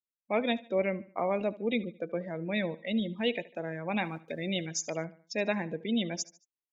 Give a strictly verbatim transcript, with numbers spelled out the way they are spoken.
Magnettorm avaldab uuringute põhjal mõju enim haigetele ja vanematele inimestele, see tähendab inimest,